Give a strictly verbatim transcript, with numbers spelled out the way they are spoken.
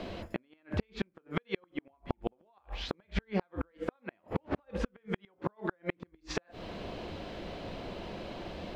In the annotation for the video you want people to watch, so make sure you have a great thumbnail. Both types of in-video programming can be set